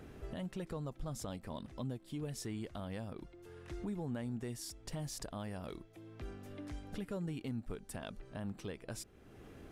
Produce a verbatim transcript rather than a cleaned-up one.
and click on the plus icon on the Q S E I O. We will name this Test I O. Click on the Input tab and click Assign.